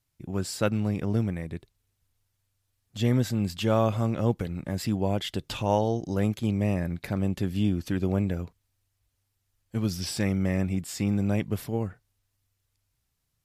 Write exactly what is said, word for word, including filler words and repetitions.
was suddenly illuminated. Jameson's jaw hung open as he watched a tall, lanky man come into view through the window. It was the same man he'd seen the night before.